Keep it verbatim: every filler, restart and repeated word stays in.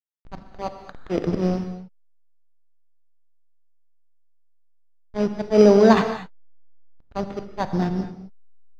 อือฮึใครจะไปรู้ล่ะเขาคิดแบบนั้น